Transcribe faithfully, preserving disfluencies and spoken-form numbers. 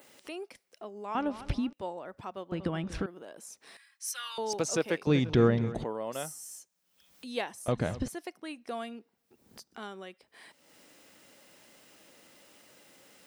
think a lot of people are probably going through this. So specifically okay. during Corona? S- yes. Okay. Specifically going uh, like